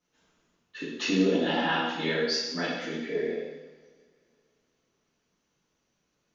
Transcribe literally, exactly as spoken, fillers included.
to two and a half years rent-free period.